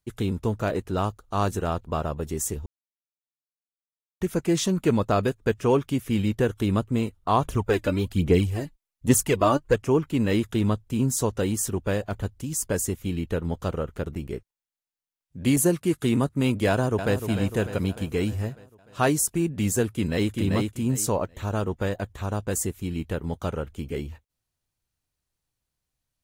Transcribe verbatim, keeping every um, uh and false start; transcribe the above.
की कीमतों का इतलाक आज रात बारह बजे से हो। नोटिफिकेशन के मुताबिक पेट्रोल की फी लीटर कीमत में आठ रुपये कमी की गई है, जिसके बाद पेट्रोल की नई कीमत तीन सौ तेईस रुपये अठतीस पैसे फी लीटर मुकर्रर कर दी गई। डीजल की कीमत में ग्यारह रुपये फी लीटर कमी की गई है। हाई स्पीड डीजल की नई कीमत तीन सौ अठारह रुपये अठारह पैसे फी लीटर मुकर्रर की गई है।